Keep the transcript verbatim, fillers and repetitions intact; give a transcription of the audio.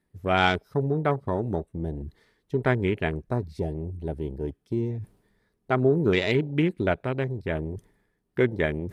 và không muốn đau khổ một mình. Chúng ta nghĩ rằng ta giận là vì người kia. Ta muốn người ấy biết là ta đang giận. Cơn giận